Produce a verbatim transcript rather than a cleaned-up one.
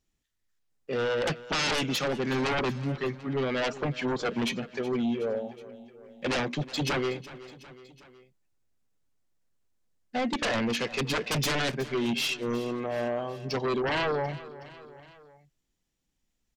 e, e poi diciamo che nelle ore buche in cui lui non era al computer mi ci mettevo io ed erano tutti giochi. Eh, dipende, cioè che, ge- che genere preferisci? Un, uh, un gioco di ruolo?